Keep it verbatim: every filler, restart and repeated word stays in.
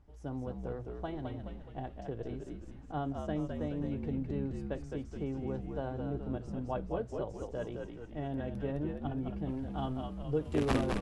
them with their planning activities. Um, same thing, you can do SPEC-C T with uh, nucleamines and white blood cell study. And again, um, you can um, look do a